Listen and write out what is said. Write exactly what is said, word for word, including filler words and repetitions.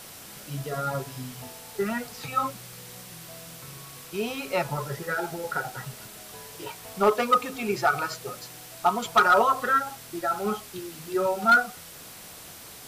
Villavicencio y, eh, por decir algo, Cartagena. Bien, no tengo que utilizarlas todas. Vamos para otra, digamos, idioma